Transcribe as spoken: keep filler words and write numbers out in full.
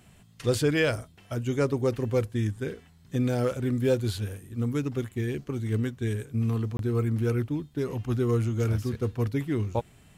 La Serie A ha giocato quattro partite e ne ha rinviate sei. Non vedo perché praticamente non le poteva rinviare tutte o poteva giocare eh tutte sì. a porte chiuse.